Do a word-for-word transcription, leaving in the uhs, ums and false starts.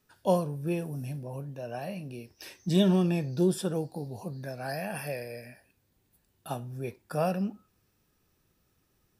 और वे उन्हें बहुत डराएंगे। जिन्होंने दूसरों को बहुत डराया है, अब वे कर्म